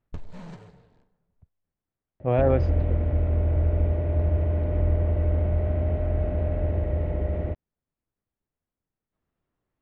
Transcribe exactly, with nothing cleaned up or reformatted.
Ouais, ouais, c'est